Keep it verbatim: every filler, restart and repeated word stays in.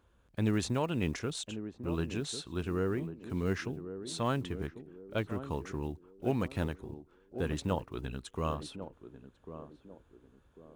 And there is not an interest, religious, literary, commercial, scientific, agricultural, or mechanical, that is not within its grasp.